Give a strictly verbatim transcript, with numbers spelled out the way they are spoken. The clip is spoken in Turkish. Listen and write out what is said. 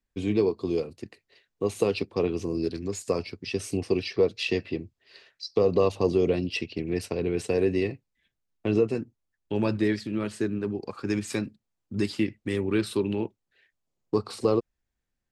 gözüyle bakılıyor artık. Nasıl daha çok para kazanabilirim? Nasıl daha çok işte sınıfları şu kadar şey yapayım? Şu kadar daha fazla öğrenci çekeyim vesaire vesaire diye. Hani zaten normal devlet üniversitelerinde bu akademisyendeki memuriyet sorunu vakıflarda